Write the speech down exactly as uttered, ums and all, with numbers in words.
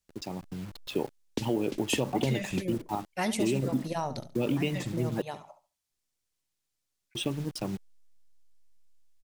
讲了很久，然后我我需要不断的肯定他，完全是没有必要的，我要一边肯定他，我需要跟他讲，